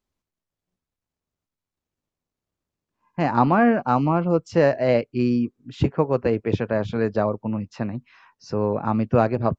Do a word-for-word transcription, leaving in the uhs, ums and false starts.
হ্যাঁ, আমার আমার হচ্ছে এ এই শিক্ষকতা এই পেশাটায় আসলে যাওয়ার কোনো ইচ্ছা নাই। সো আমি তো আগে ভাবতাম